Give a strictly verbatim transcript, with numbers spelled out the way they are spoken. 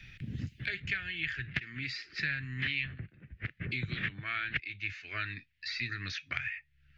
Akka i ixeddem i setta-nni n igelman i d-iffɣen si lmesbeḥ.